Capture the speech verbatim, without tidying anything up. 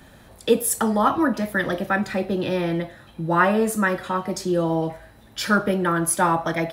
it's a lot more different. Like if I'm typing in, why is my cockatiel chirping nonstop? Like I